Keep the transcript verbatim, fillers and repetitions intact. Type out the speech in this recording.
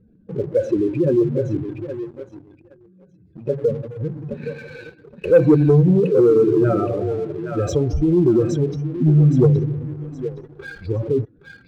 Placez-le bien, placez-le bien, placez-le bien. D'accord. Troisièmement, euh, la, la sanction de la sanction illusoire. Je rappelle